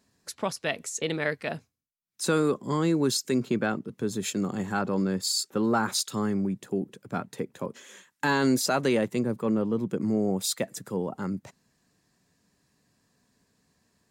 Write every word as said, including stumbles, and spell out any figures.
prospects in America? So I was thinking about the position that I had on this the last time we talked about TikTok. And sadly, I think I've gotten a little bit more skeptical and